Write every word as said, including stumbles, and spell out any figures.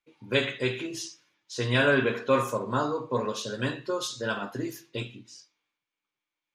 vec_x señala el vector formado por los elementos de la matriz X.